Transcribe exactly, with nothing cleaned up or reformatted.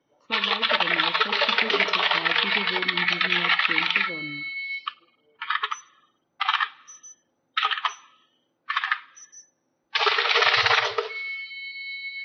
Zwei weitere Meistertitel und Pokalsiege wurden in diesem Jahrzehnt gewonnen.